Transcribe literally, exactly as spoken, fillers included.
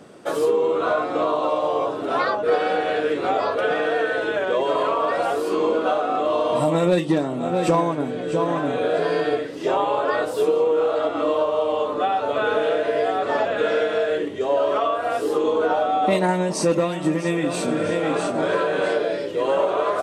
همه بگن جانم جانم یا رسول الله. این همه صدا اینجوری نمیشه.